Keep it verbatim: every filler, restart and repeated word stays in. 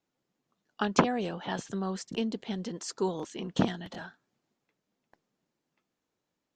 Ontario has the most independent schools in Canada.